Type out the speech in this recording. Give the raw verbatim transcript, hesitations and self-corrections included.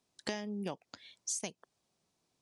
薑肉食